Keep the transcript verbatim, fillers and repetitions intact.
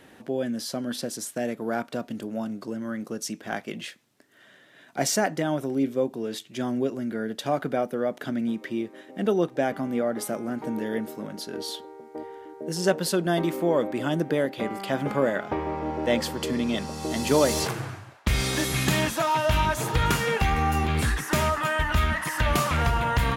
boy and the Somersets aesthetic wrapped up into one glimmering glitzy package. I sat down with the lead vocalist, John Whitlinger, to talk about their upcoming E P and to look back on the artists that lent them their influences. This is episode ninety-four of Behind the Barricade with Kevin Pereira. Thanks for tuning in. Enjoy!